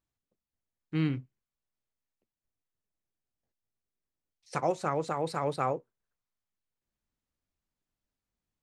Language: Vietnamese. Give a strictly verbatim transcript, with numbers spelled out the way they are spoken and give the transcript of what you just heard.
Ừ. sáu sáu sáu sáu sáu.